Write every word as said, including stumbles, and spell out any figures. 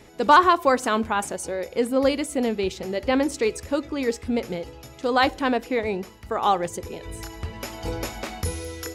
The Baja four sound processor is the latest innovation that demonstrates Cochlear's commitment to a lifetime of hearing for all recipients.